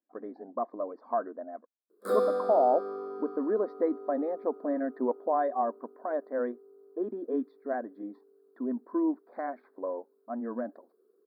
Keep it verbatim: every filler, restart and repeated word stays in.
properties in Buffalo is harder than ever. Book a call with the real estate financial planner to apply our proprietary eighty-eight strategies to improve cash flow on your rentals.